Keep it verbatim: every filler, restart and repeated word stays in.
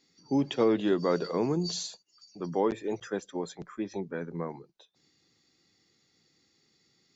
Who told you about the omens? The boy's interest was increasing by the moment.